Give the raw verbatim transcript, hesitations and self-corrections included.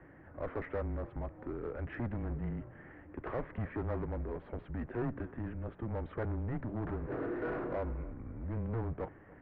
verstanden ass mat äh, Entscheidungen, die getraft gi fir alle man der Sensibilitéit, dat ass du am Sven negroden an no